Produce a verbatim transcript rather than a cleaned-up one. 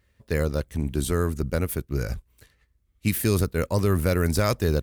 there that can deserve the benefit of that. He feels that there are other veterans out there that